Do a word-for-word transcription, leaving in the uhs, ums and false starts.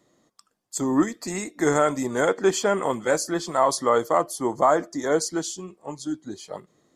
Zu Rüti gehören die nördlichen und westlichen Ausläufer, zur Wald die östlichen und südlichen.